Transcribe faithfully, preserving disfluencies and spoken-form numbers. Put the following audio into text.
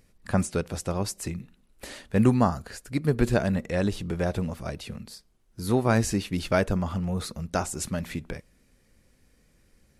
kannst du etwas daraus ziehen. Wenn du magst, gib mir bitte eine ehrliche Bewertung auf iTunes. So weiß ich, wie ich weitermachen muss und das ist mein Feedback.